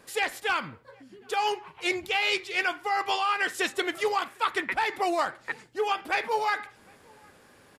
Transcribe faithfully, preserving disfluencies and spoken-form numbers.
system. Don't engage in a verbal honor system if you want fucking paperwork. You want paperwork?